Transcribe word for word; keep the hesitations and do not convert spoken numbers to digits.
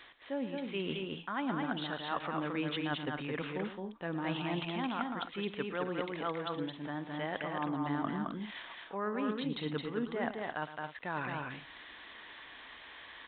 So you see, I am not shut out from the region of the beautiful, though my hand cannot perceive the brilliant colors in the sunset or on the mountain, or reach into the blue depths of the sky.